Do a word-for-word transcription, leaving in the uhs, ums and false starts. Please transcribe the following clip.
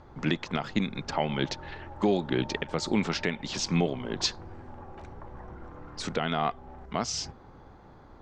Blick nach hinten taumelt, gurgelt, etwas Unverständliches murmelt. Zu deiner... was?